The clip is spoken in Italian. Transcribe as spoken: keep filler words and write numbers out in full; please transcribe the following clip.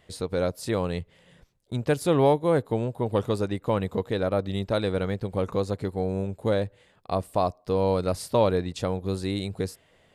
queste operazioni. In terzo luogo è comunque un qualcosa di iconico, che la radio in Italia è veramente un qualcosa che comunque ha fatto la storia, diciamo così, in questo